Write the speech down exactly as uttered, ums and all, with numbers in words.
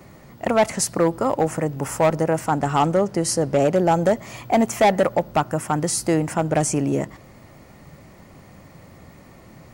Er werd gesproken over het bevorderen van de handel tussen beide landen en het verder oppakken van de steun van Brazilië.